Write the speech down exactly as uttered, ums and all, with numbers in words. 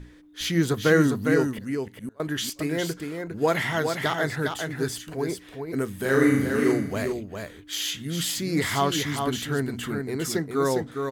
She is a very, is a very real, real. You understand, understand what has what gotten has her gotten to her this point, point in a very, very real way. way. You, you see how she's how been she's turned into an innocent, innocent girl, girl